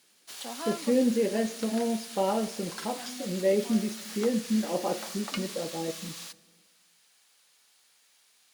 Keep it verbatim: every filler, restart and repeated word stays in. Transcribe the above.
So führen sie Restaurants, Bars und Pubs, in welchen die Studierenden auch aktiv mitarbeiten.